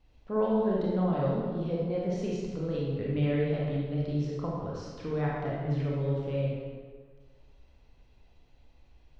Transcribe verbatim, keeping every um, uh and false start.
For all her denial, he had never ceased to believe that Mary had been Letty's accomplice throughout that miserable affair.